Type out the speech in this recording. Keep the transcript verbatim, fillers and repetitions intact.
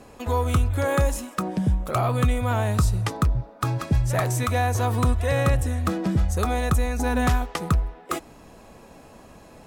I'm going crazy, clubbing in my shit. Sexy guys are suffocating, so many things that happen.